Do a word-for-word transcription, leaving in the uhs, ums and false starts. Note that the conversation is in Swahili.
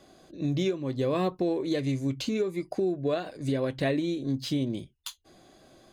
ndiyo mojawapo ya vivutio vikubwa vya watalii nchini.